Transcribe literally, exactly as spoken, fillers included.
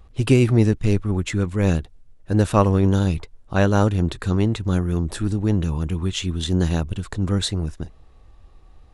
He gave me the paper which you have read, and the following night I allowed him to come into my room through the window under which he was in the habit of conversing with me.